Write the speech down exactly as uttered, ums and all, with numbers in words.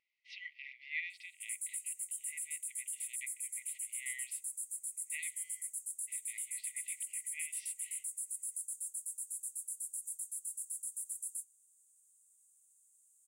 So I've used an ink and private to make fabric pyramid for years. Never have I used anything like this.